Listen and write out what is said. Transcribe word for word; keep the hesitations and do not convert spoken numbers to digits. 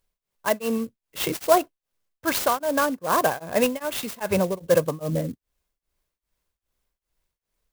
I mean, she's like persona non grata. I mean, now she's having a little bit of a moment.